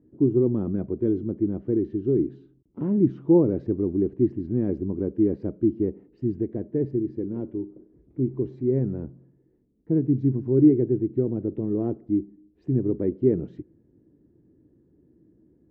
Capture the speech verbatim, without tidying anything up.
Κους Ρωμά, με αποτέλεσμα την αφαίρεση ζωής. Άλλης χώρας ευρωβουλευτής της Νέας Δημοκρατίας απήχε στις δεκατέσσερις Σενάτου του είκοσι ένα κατά την ψηφοφορία για τα δικαιώματα των ΛΟΑΤΚΙ στην Ευρωπαϊκή Ένωση.